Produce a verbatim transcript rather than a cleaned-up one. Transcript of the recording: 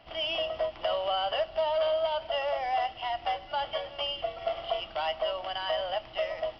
No other fella loved her half as much as me. She cried so when I left her.